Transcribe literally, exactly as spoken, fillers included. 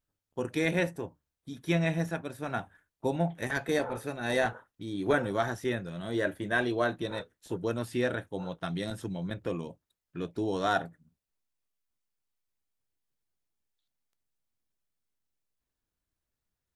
¿Por qué es esto? ¿Y quién es esa persona? ¿Cómo es aquella persona de allá? Y bueno, y vas haciendo, ¿no? Y al final igual tiene sus buenos cierres, como también en su momento lo, lo tuvo Dark.